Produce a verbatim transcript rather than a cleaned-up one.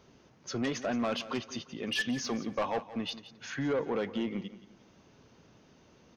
Zunächst einmal spricht sich die Entschließung überhaupt nicht für oder gegen die